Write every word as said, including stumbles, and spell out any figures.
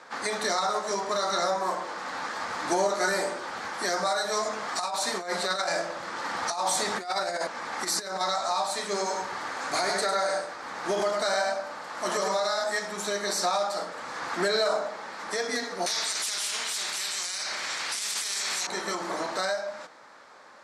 इन त्योहारों के ऊपर अगर हम गौर करें कि हमारे जो आपसी भाईचारा है, आपसी प्यार है, इससे हमारा आपसी जो भाईचारा है वो बढ़ता है और जो हमारा एक दूसरे के साथ मिलना, ये भी एक बहुत अच्छा संकेत जो है इसके ऊपर होता है।